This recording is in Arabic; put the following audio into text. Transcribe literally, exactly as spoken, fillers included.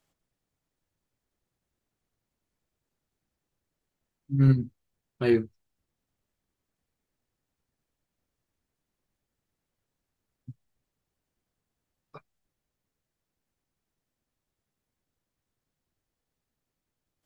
امم. ايوه.